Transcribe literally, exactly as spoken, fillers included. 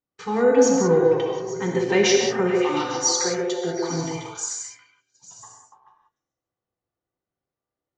Forehead is broad and the facial profile is straight or convex.